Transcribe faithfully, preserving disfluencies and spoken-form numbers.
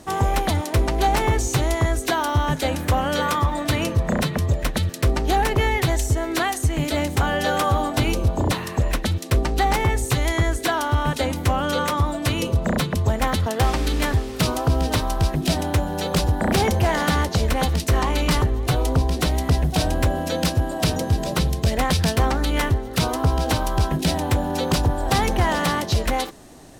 Blessings, Lord, they follow me. Your goodness and mercy, they follow me. Blessings, Lord, they follow me. When I call on you, good God, you never tire. When I call on you, my God, you never